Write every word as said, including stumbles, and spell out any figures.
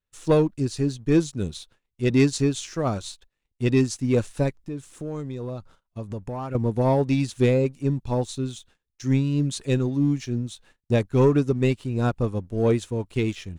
Float is his business. It is his trust. It is the effective formula of the bottom of all these vague impulses, dreams, and illusions that go to the making up of a boy's vocation.